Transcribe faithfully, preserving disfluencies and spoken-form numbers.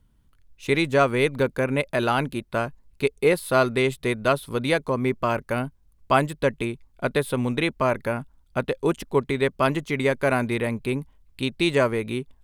ਸ਼੍ਰੀ ਜਾਵੇਦਗਕਰ ਨੇ ਐਲਾਨ ਕੀਤਾ ਕਿ ਇਸ ਸਾਲ ਦੇਸ਼ ਦੇ ਦਸ ਵਧੀਆ ਕੌਮੀ ਪਾਰਕਾਂ, ਪੰਜ ਤੱਟੀ ਅਤੇ ਸਮੁੰਦਰੀ ਪਾਰਕਾਂ ਅਤੇ ਉੱਚ ਕੋਟੀ ਦੇ ਪੰਜ ਚਿੜੀਆਘਰਾਂ ਦੀ ਰੈਂਕਿੰਗ ਕੀਤੀ ਜਾਵੇਗੀ